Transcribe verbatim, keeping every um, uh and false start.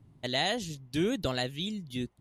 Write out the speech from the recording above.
À l'âge de dans la ville de